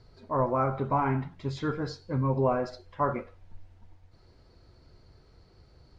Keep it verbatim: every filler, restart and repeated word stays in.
are allowed to bind to surface immobilized target.